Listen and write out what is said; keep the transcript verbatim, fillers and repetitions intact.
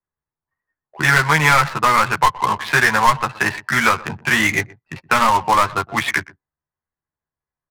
Kui veel mõni aasta tagasi pakkunuks selline vastasseis küllalt intriigi, siis tänavu pole seda kuskilt